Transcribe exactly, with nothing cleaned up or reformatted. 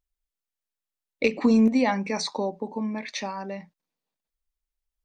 E quindi anche a scopo commerciale.